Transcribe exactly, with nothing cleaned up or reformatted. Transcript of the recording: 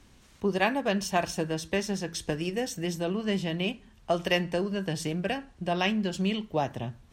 Podran avançar-se despeses expedides des de l'u de gener al trenta-u de desembre de l'any dos mil quatre.